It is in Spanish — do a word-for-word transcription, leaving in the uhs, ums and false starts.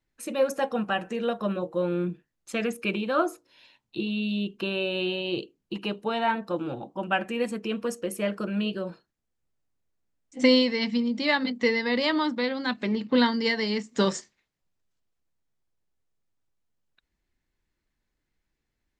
Sí me gusta compartirlo como con seres queridos y que, y que puedan como compartir ese tiempo especial conmigo. Sí, definitivamente deberíamos ver una película un día de estos.